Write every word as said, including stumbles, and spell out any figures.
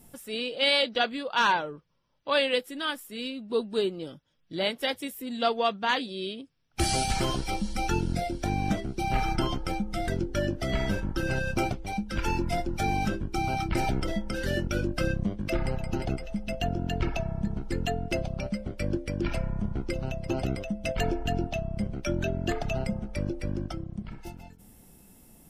sí A W R ohùn ìrètí náà sí gbogbo ènìyàn lẹ́ ń tẹ́tí sí lọ́wọ́ báyìí.